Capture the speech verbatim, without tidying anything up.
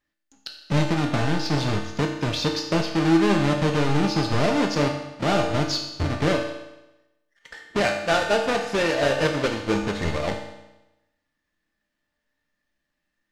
Anthony Barnes is your fifth or sixth best reliever, and you're up against Luis as well. It's like, wow, that's pretty good. Yeah, now, that's not to say uh, everybody's been pitching well.